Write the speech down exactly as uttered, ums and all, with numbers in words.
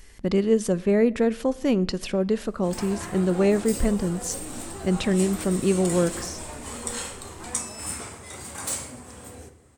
But it is a very dreadful thing to throw difficulties in the way of repentance and turning from evil works.